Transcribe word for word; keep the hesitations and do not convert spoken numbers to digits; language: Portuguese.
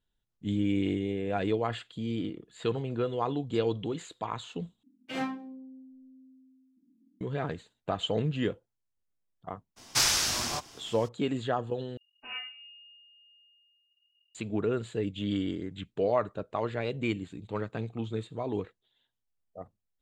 E aí eu acho que, se eu não me engano, o aluguel do espaço, mil reais, tá? Só um dia, tá? Só que eles já vão... Segurança e de, de porta tal, já é deles, então já tá incluso nesse valor. Tá?